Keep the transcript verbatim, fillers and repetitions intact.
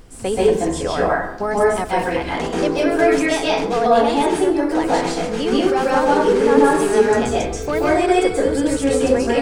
Safe and secure. Worth every penny. Improve your skin while enhancing your complexion. New Rub On Luminous Zero Tint. Formulated to boost your skin's